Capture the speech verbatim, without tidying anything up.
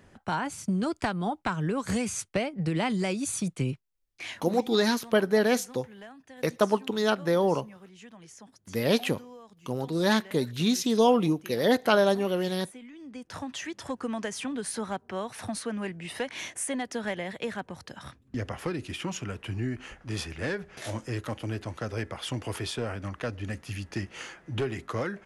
passe notamment par le respect de la laïcité. ¿Cómo tú dejas perder esto, esta oportunidad de oro? De hecho, ¿cómo tú dejas que G C W, que debe estar el año que viene, C'est l'une des trente-huit recommandations de ce rapport. François-Noël Buffet, sénateur L R et rapporteur. Il y a parfois des questions sur la tenue des élèves, et quand on est encadré par son professeur et dans le cadre d'une activité de l'école,